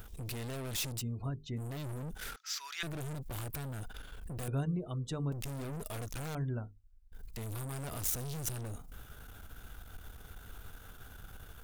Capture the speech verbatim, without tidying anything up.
गेल्या वर्षी जेव्हा चेन्नईहून सूर्यग्रहण पाहताना ढगांनी आमच्यामध्ये येऊन अडथळा आणला तेव्हा मला असह्य झालं.